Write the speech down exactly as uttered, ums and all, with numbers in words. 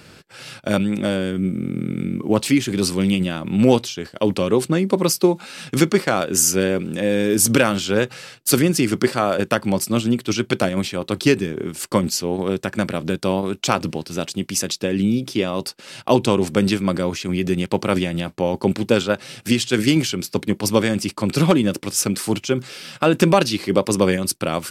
um, um, łatwiejszych do zwolnienia młodszych autorów, no i po prostu wypycha z, z branży. Co więcej, wypycha tak mocno, że niektórzy pytają się o to, kiedy w końcu tak naprawdę to chatbot zacznie pisać te linijki, a od autorów będzie wymagało się jedynie poprawiania po komputerze w jeszcze większym stopniu, pozbawiając ich kontroli nad procesem twórczym, ale tym bardziej chyba pozbawiając praw